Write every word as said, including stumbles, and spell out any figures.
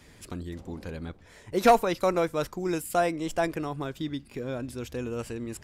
Ist man hier irgendwo unter der Map. Ich hoffe, ich konnte euch was Cooles zeigen. Ich danke nochmal Fiebig äh, an dieser Stelle, dass er mir